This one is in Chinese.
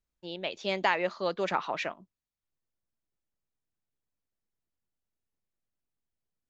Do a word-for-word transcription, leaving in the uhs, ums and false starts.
你每天大约喝多少毫升？